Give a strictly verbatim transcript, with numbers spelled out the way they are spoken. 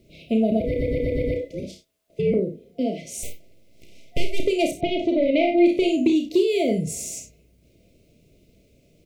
And for us, everything is possible and everything begins